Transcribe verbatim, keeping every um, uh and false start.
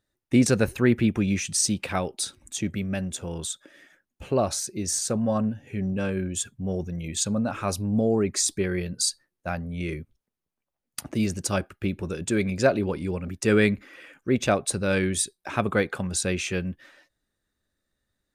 These are the three people you should seek out to be mentors. Plus is someone who knows more than you, someone that has more experience than you. These are the type of people that are doing exactly what you want to be doing. Reach out to those, have a great conversation.